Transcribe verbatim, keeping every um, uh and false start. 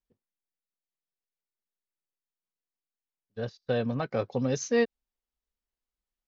いらっしゃいます。なんかこの エスエヌ